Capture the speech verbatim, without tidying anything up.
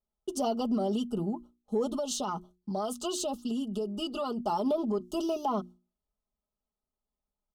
ಈ ಜಾಗದ ಮಾಲೀಕರು ಹೋದ್ ವರ್ಷ ಮಾಸ್ಟರ್ ಶೆಫ್ಲಿ ಗೆದ್ದಿದ್ರು ಅಂತ ನಂಗ್ ಗೊತ್ತಿರ್ಲಿಲ್ಲ.